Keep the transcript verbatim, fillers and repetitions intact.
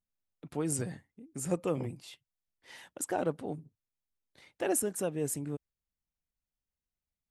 Pois é, exatamente. Mas, cara, pô, interessante saber assim que